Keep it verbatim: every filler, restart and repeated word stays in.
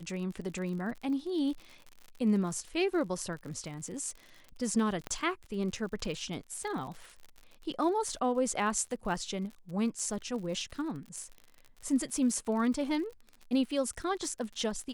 a dream for the dreamer, and he, in the most favorable circumstances, does not attack the interpretation itself. He almost always asks the question whence such a wish comes, since it seems foreign to him, and he feels conscious of just the